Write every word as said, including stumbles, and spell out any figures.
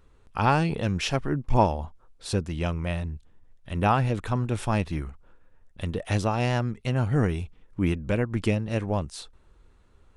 "I am Shepherd Paul," said the young man, "and I have come to find you, and as I am in a hurry, we had better begin at once."